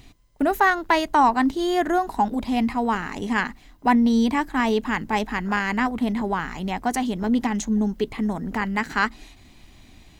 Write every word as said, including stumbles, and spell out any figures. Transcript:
คุณผู้ฟังไปต่อกันที่เรื่องของอุเทรถวายค่ะวันนี้ถ้าใครผ่านไปผ่านมาหน้าอุเทรถวายเนี่ยก็จะเห็นว่ามีการชุมนุมปิดถนนกันนะคะ